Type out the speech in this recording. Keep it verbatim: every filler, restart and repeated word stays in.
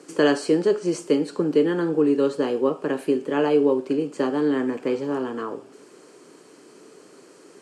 Les instal·lacions existents contenen engolidors d'aigua per a filtrar l'aigua utilitzada en la neteja de la nau.